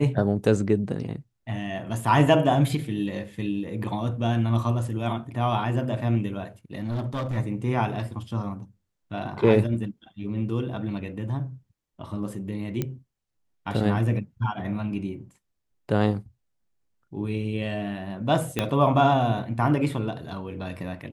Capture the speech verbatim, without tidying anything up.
آه، ممتاز جدا يعني. آه، بس عايز ابدا امشي في ال- في الاجراءات بقى، ان انا اخلص الورق بتاعه، عايز ابدا فيها من دلوقتي لان انا بطاقتي هتنتهي على اخر الشهر ده. فعايز اوكي. انزل بقى اليومين دول قبل ما اجددها، اخلص الدنيا دي عشان تمام. عايز اجددها على عنوان جديد. تمام. وبس يعتبر بقى، انت عندك جيش ولا لا الاول بقى كده كده؟